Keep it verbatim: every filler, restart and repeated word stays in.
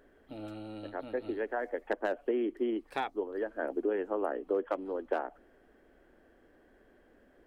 นะครับก็คือคล้ายๆกับ capacity ที่รวมระยะห่างไปด้วยเท่าไหร่โดยคำนวณจาก